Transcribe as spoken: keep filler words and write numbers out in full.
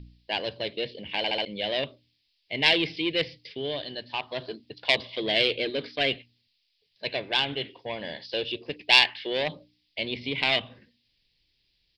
that look like this and highlighted in yellow. And now you see this tool in the top left, it's called fillet. It looks like like a rounded corner. So if you click that tool and you see how